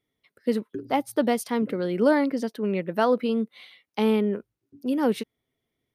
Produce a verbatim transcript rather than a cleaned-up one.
because that's the best time to really learn because that's when you're developing and, you know,